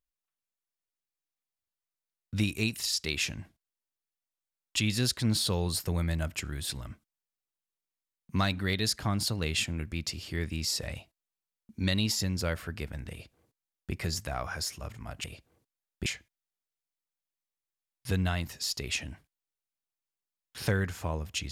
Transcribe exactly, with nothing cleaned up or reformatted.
The eighth station. Jesus consoles the women of Jerusalem. My greatest consolation would be to hear thee say, many sins are forgiven thee, because thou hast loved much. The ninth station. Third fall of Jesus.